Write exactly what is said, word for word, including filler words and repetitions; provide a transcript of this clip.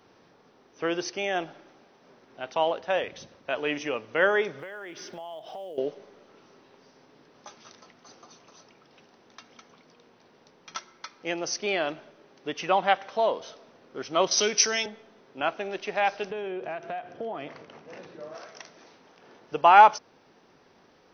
through the skin. That's all it takes. That leaves you a very, very small hole. In the skin that you don't have to close. There's no suturing, nothing that you have to do at that point. The biopsy